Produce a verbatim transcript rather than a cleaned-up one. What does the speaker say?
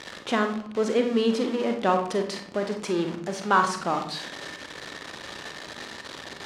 Champ was immediately adopted by the team as mascot.